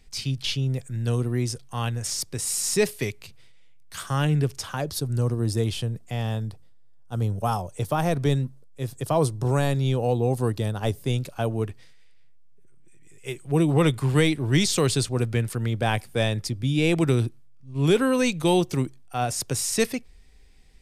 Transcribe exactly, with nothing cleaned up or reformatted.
teaching notaries on a specific kind of types of notarization. And I mean, wow, if I had been, if, if I was brand new all over again, I think I would, it, what, what a great resource this would have been for me back then to be able to literally go through a specific